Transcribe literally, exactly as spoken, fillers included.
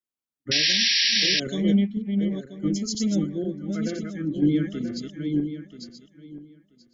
Dragon, a community consisting of both adult and junior teams.